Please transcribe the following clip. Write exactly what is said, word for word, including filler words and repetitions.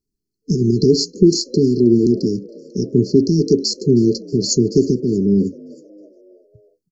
El mateix curs que Ribalta aprofita aquest exploit per sortir cap a la mar.